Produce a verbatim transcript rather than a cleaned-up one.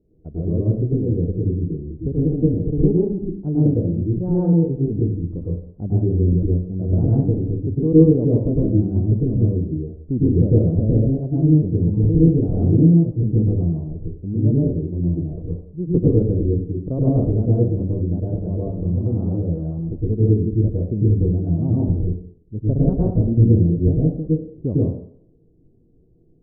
La logica degli esseri viventi per ottenere prodotti a livello industriale e scientifico. Ad esempio, una branca di questo settore si occupa di nanotecnologia, studia cioè la materia a dimensioni comprese tra uno e cento nanometri, un miliardesimo di un metro. Giusto per capirsi, prova a pensare che un po' di carta quattro normale a un settore di circa centomila nanometri. Le start-up di biotech si occupano